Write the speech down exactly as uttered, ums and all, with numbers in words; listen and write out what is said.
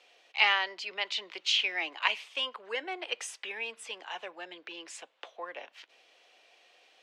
And you mentioned the cheering. I think women experiencing other women being supportive